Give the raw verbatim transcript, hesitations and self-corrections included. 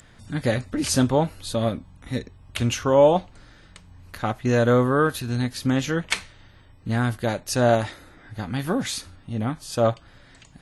Okay, pretty simple. So I'll hit Control, copy that over to the next measure. Now I've got uh, I got my verse, you know. So